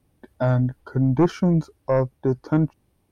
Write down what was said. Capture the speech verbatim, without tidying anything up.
and conditions of detention.